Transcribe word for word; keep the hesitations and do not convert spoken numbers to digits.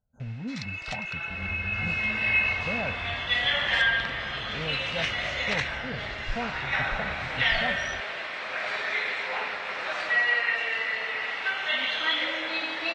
and read these passages. There. It's just so clear. Point after point after point.